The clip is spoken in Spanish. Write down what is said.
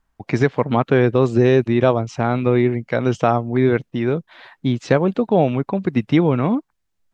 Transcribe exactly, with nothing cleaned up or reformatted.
que ese formato de dos D, de ir avanzando, ir brincando, estaba muy divertido y se ha vuelto como muy competitivo, ¿no?